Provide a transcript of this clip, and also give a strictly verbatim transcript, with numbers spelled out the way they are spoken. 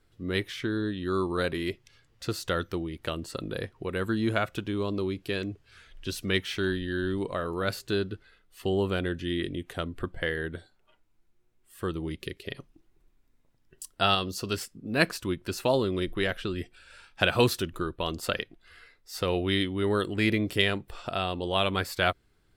make sure you're ready to start the week on Sunday. Whatever you have to do on the weekend, just make sure you are rested, full of energy, and you come prepared for the week at camp. Um, so this next week, this following week, we actually had a hosted group on site. So we, we weren't leading camp. Um, a lot of my staff